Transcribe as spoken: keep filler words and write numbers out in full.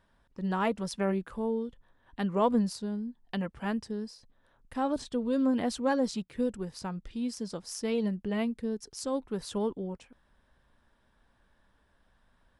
The night was very cold, and Robinson, an apprentice, covered the women as well as he could with some pieces of sail and blankets soaked with salt water.